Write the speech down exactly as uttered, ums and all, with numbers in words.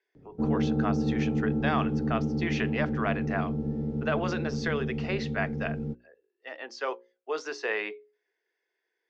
Well, of course, a constitution's written down. It's a constitution. You have to write it down. But that wasn't necessarily the case back then. And so was this a